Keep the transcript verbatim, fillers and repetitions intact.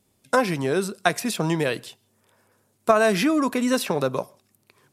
ingénieuse axée sur le numérique. Par la géolocalisation d'abord.